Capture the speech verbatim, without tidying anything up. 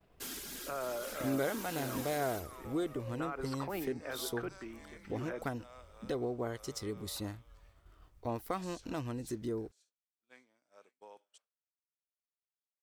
mmarima na mbaa we do hono pen so wo ho kwan da wo war kekere busua onfa ho na hono te bio